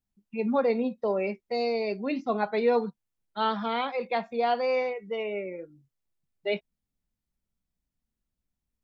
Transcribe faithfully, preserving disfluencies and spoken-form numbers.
que es morenito, este Wilson, apellido Wilson. Ajá, el que hacía de, de, de